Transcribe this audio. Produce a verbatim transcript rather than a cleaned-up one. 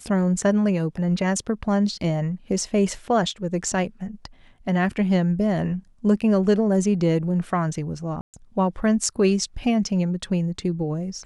throne suddenly opened and Jasper plunged in, his face flushed with excitement, and after him Ben, looking a little as he did when Phronsie was lost, while Prince squeezed panting in between the two boys.